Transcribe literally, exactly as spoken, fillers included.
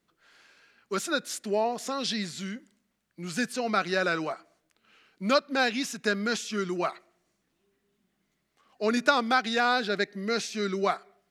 Voici notre histoire. Sans Jésus, nous étions mariés à la loi. Notre mari, c'était Monsieur Loi. On était en mariage avec Monsieur Loi.